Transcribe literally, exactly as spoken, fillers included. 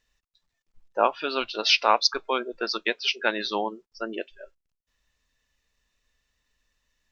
Dafür sollte das Stabsgebäude der sowjetischen Garnison saniert werden.